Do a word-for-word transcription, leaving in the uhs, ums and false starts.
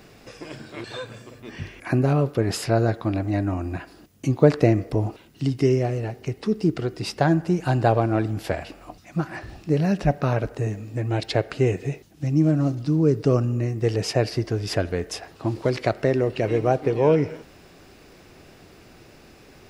Andavo per strada con la mia nonna. In quel tempo l'idea era che tutti i protestanti andavano all'inferno, ma dall'altra parte del marciapiede venivano due donne dell'esercito di salvezza, con quel cappello che avevate voi.